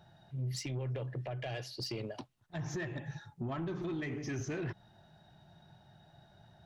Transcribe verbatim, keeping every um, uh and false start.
see what Doctor Pata has to say now. That's a wonderful lecture, sir.